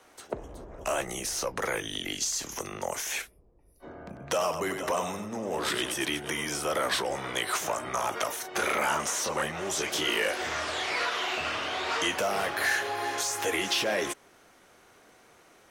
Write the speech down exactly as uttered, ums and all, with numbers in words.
Они собрались вновь, дабы помножить ряды зараженных фанатов трансовой музыки. Итак, встречайте